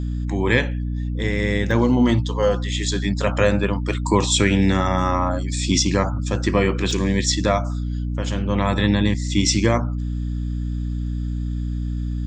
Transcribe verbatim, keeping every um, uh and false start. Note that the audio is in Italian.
pure, e da quel momento poi ho deciso di intraprendere un percorso in, eh, in fisica. Infatti poi ho preso l'università facendo una triennale in fisica.